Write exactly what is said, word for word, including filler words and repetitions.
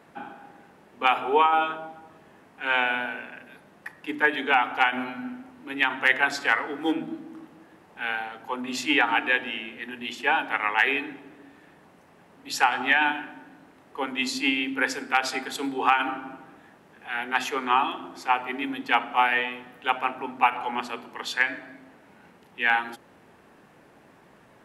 bahwa eh, kita juga akan menyampaikan secara umum eh, kondisi yang ada di Indonesia, antara lain misalnya kondisi presentasi kesembuhan eh, nasional saat ini mencapai delapan puluh empat koma satu persen, yang